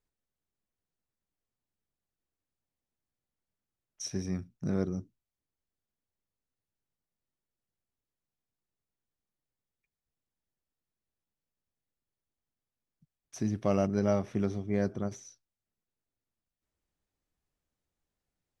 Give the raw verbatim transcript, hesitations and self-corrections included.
Sí, sí, de verdad. Sí, sí, para hablar de la filosofía detrás.